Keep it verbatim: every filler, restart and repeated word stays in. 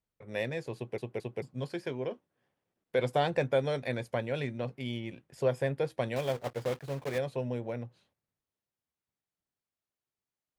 nenes o súper, súper, súper, no estoy seguro, pero estaban cantando en, en español y, no, y su acento español, a, a pesar de que son coreanos, son muy buenos.